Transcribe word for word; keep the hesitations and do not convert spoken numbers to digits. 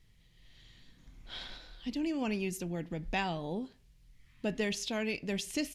I don't even want to use the word rebel, but they're starting, their system